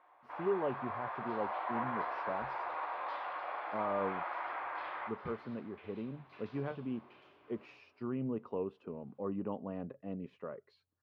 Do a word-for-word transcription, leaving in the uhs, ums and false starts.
feel like you have to be like in the chest of the person that you're hitting. Like you have to be extremely close to them or you don't land any strikes.